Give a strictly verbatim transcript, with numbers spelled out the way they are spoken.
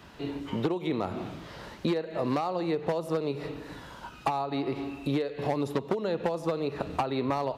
drugima. Jer malo je pozvanih, ali je, odnosno puno je pozvanih, ali je malo